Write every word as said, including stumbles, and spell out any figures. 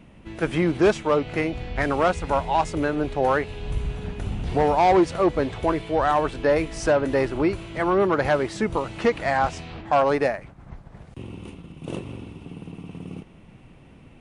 to view this Road King and the rest of our awesome inventory, where we're always open twenty-four hours a day, seven days a week. And remember to have a super kick-ass Harley day.